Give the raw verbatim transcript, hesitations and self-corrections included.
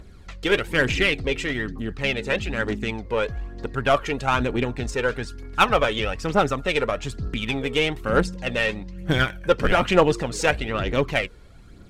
give it a fair shake. Make sure you're you're paying attention to everything, but the production time that we don't consider, because I don't know about you, like sometimes I'm thinking about just beating the game first, and then the production yeah. almost comes second. You're like, okay,